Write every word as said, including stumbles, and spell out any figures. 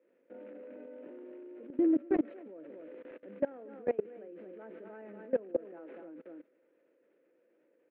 It was in the French Quarter, a dull, gray place with lots of iron grill work out front.